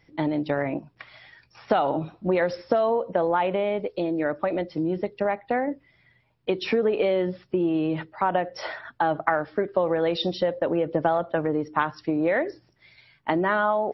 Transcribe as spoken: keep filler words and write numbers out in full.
and enduring. So we are so delighted in your appointment to music director. It truly is the product of our fruitful relationship that we have developed over these past few years. And now